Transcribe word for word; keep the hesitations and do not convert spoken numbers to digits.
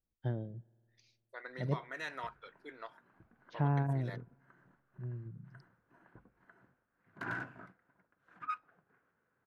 เออแต่มันมีอันนี้ความไม่แน่นอนเกิดขึ้นเนาะพอใช่มาเป็นฟรีแลนซ์อืม